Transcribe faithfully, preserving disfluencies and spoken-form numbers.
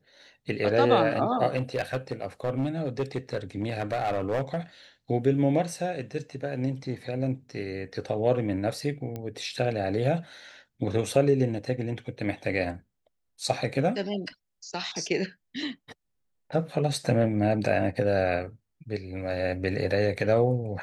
آه طبعًا القراية أنتِ آه، آه. أنتِ أخدتِ الأفكار منها وقدرتِ تترجميها بقى على الواقع، وبالممارسة قدرتِ بقى إن أنتِ فعلًا ت تطوّري من نفسِك وتشتغلي عليها، وتوصلي للنتايج اللي أنتِ كنتِ محتاجاها، صح كده؟ تمام، صح كده. طب خلاص تمام، هابدأ أنا كده بال بالقراية كده، و